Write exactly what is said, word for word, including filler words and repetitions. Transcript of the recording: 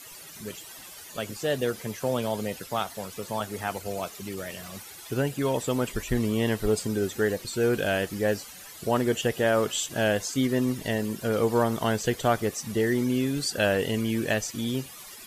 which, like you said, they're controlling all the major platforms, so it's not like we have a whole lot to do right now. So thank you all so much for tuning in and for listening to this great episode. Uh, if you guys want to go check out uh, Steven and uh, over on, on his TikTok, it's Dairy Muse, uh, M U S E.